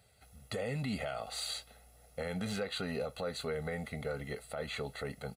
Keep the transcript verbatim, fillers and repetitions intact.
Dandy House. And this is actually a place where men can go to get facial treatment.